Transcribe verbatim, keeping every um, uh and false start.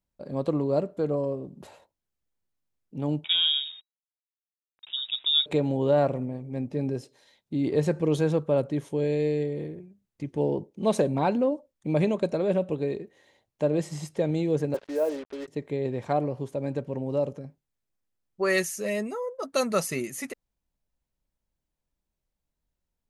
en otro lugar, pero nunca que mudarme, ¿me entiendes? Y ese proceso para ti fue tipo, no sé, malo. Imagino que tal vez no, porque tal vez hiciste amigos en la ciudad y tuviste que dejarlos justamente por mudarte. Pues eh, no, no tanto así. Sí